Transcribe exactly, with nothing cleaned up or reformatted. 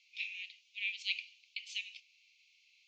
God, when I was like in seventh grade.